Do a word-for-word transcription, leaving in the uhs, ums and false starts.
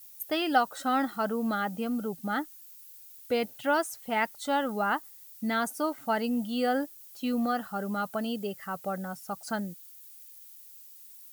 यस्तै लक्षणहरू माध्यम रूपमा पेट्रस फ्र्याक्चर वा नासोफरिन्गियल ट्युमरहरूमा पनि देखा पर्न सक्छन्।